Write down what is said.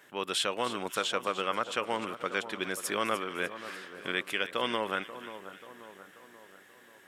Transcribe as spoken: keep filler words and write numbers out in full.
בהוד השרון, במוצא שעבר ברמת שרון, ופגשתי בנס ציונה ובקריית אונו,